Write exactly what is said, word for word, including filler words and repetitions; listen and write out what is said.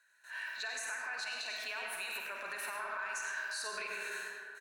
já está com a gente aqui ao vivo para poder falar mais sobre